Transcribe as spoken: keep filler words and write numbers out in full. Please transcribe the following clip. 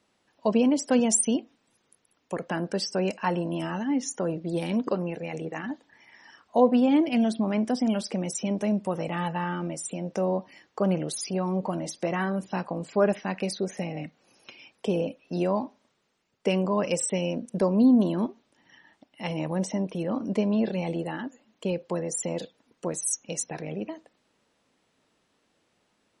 O bien estoy así, por tanto estoy alineada, estoy bien con mi realidad. O bien en los momentos en los que me siento empoderada, me siento con ilusión, con esperanza, con fuerza, ¿qué sucede? Que yo tengo ese dominio, en el buen sentido, de mi realidad, que puede ser pues esta realidad.